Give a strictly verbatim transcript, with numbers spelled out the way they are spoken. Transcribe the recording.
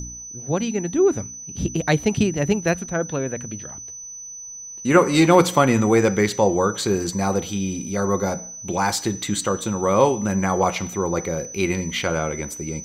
what are you going to do with him? He, I think he. I think that's the type of player that could be dropped. You know, you know what's funny in the way that baseball works is now that he Yarbrough got blasted two starts in a row, and then now watch him throw like a eight inning shutout against the Yankees.